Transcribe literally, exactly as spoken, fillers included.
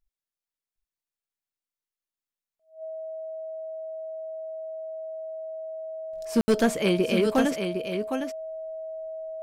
So wird das L D L-Cholesterin